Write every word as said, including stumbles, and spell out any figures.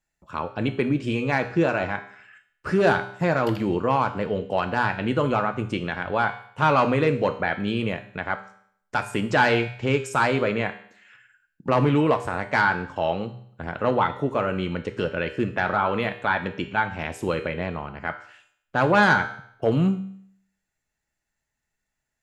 เขาอันนี้เป็นวิธีง่ายๆเพื่ออะไรฮะเพื่อให้เราอยู่รอดในองค์กรได้อันนี้ต้องยอมรับจริงๆนะฮะว่าถ้าเราไม่เล่นบทแบบนี้เนี่ยนะครับตัดสินใจเทคไซด์ไปเนี่ยเราไม่รู้หรอกสถานการณ์ของนะฮะระหว่างคู่กรณีมันจะเกิดอะไรขึ้นแต่เราเนี่ยกลายเป็นติดร่างแหซวยไปแน่นอนนะครับแต่ว่าผม